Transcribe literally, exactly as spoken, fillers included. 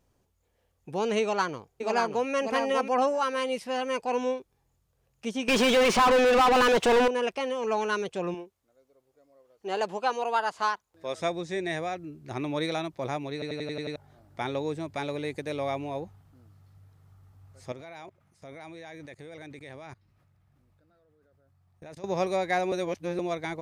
बंद हो गलान गला गवर्नमेंट फैन बढ़ाऊ आम निष्पत्ति में करमु किसी किसी जो हिसाब मिलवा वाला में चलमु ना केन लगना में चलमु ना भूखा मरवार सार पशा भूसी नहीं हेबा धान मरी गलान पल्हा मरी पान लगाऊ पान लगले केते लगामु आउ सरकार सरकार हम देखबे गलान टिके हेबा सब हल का मोर गाँ